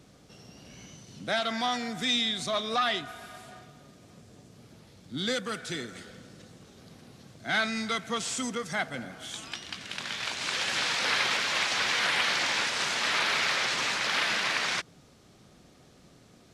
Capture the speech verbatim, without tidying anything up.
that among these are life, liberty, and the pursuit of happiness.